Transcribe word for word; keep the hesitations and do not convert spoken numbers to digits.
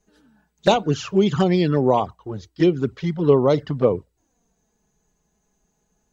That was sweet honey in the rock, was give the people the right to vote.